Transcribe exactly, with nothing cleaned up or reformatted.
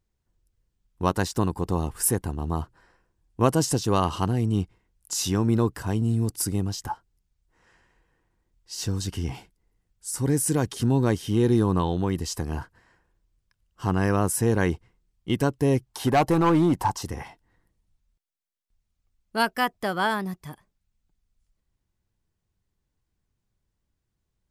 私とのことは伏せたまま、私たちは花江に千代美の解任を告げました。正直それすら肝が冷えるような思いでしたが、花江は生来至って気立てのいいたちで。分かったわ、あなた。